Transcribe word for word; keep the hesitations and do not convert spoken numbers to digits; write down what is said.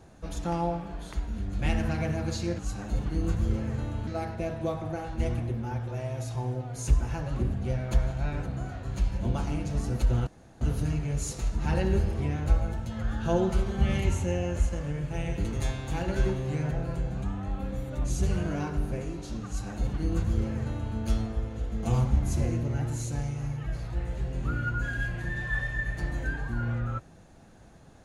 Stones, man, if I could have a shit, it's hallelujah. Like that, walk around naked in my glass home, sip a hallelujah. All my angels have gone to Vegas, hallelujah. Holding aces in her hand, hallelujah. Singing rock of ages, hallelujah. On the table at the sand.